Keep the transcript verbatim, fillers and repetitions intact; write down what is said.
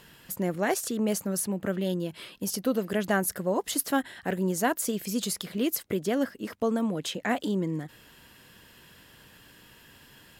местной власти и местного самоуправления, институтов гражданского общества, организаций и физических лиц в пределах их полномочий, а именно